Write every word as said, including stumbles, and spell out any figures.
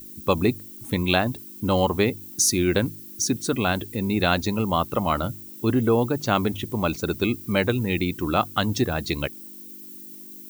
Republic, Finland, Norway, Sweden, Switzerland എന്നീ രാജ്യങ്ങൾ മാത്രമാണ് ഒരു ലോക ചാമ്പ്യൻഷിപ്പ് മത്സരത്തിൽ മെഡൽ നേടിയിട്ടുള്ള അഞ്ച് രാജ്യങ്ങൾ.